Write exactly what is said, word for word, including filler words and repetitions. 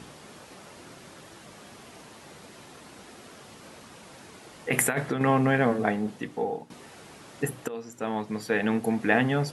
Exacto, no, no era online, tipo, es- todos estábamos, no sé, en un cumpleaños